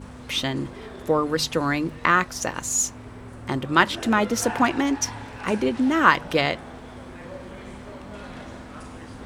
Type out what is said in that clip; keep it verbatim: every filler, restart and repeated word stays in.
option for restoring access. And much to my disappointment, I did not get